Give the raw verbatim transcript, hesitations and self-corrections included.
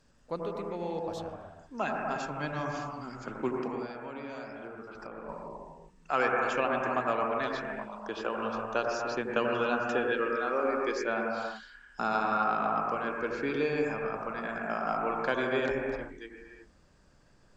¿Cuánto tiempo pasa? Bueno, más o menos, calculo un poco de memoria, yo creo que he estado... A ver, no solamente cuando hablo con él, sino cuando empieza uno a sentarse, se sienta uno delante del ordenador y empieza a poner perfiles, a, poner, a volcar ideas de,